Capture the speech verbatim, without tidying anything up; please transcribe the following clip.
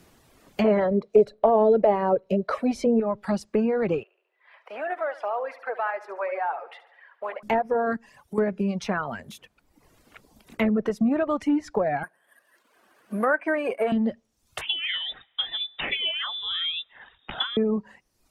And it's all about increasing your prosperity. The universe always provides a way out whenever we're being challenged. And with this mutable T-square, Mercury in